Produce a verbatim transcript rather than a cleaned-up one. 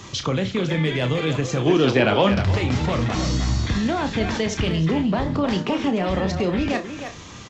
Los colegios de mediadores de seguros de Aragón te informan. No aceptes que ningún banco ni caja de ahorros te obligue a